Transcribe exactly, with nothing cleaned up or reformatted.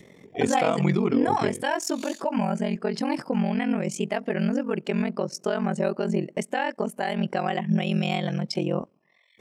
Estaba o sea, muy duro. No, okay. Estaba súper cómodo. O sea, el colchón es como una nubecita, pero no sé por qué me costó demasiado conciliar. Estaba acostada en mi cama a las nueve y media de la noche yo.